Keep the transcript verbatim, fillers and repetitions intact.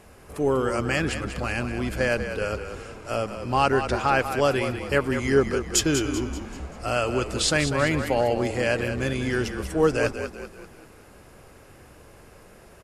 For a management plan, we've had uh, uh, moderate to high flooding every year but two, uh, with the same rainfall we had in many years before that.